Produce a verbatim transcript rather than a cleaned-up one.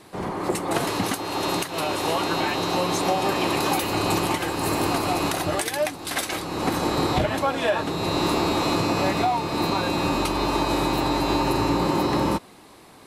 Everybody in. There you go.